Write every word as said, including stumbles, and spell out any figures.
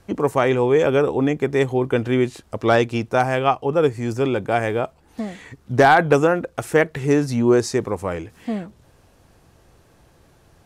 की प्रोफाइल होवे, अगर उन्हें किते होर कंट्री विच अप्लाई कीता हैगा, उहदा रिफ्यूजल लगा हैगा, that doesn't affect his USA profile.